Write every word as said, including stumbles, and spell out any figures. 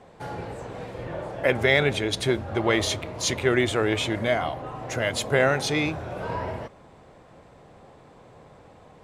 advantages to the way sec securities are issued now. Transparency,